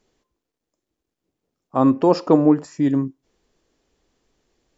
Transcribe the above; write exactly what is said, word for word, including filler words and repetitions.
антошка мультфильм